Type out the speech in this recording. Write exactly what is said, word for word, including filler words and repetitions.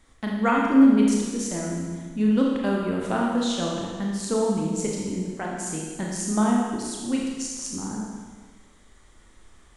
And right in the midst of the ceremony, you looked over your father's shoulder and saw me sitting in the front seat and smiled the sweetest smile.